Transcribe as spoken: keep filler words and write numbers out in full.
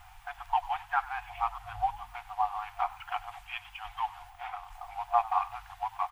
Это composiția dressing la tot de modul de să vă uitați, ca să nu fie niciun dubiu. Am votat altă, că votat